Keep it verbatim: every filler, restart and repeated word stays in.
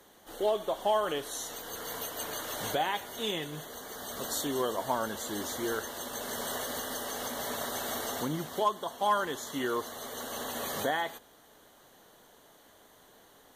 plug the harness back in. Let's see where the harness is here. When you plug the harness here back